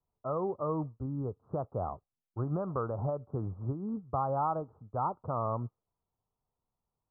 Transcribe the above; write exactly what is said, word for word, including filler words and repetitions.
O O B at checkout. Remember to head to z biotics dot com